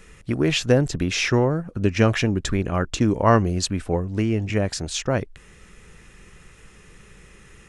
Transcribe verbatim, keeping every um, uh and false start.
You wish then to be sure of the junction between our two armies before Lee and Jackson strike.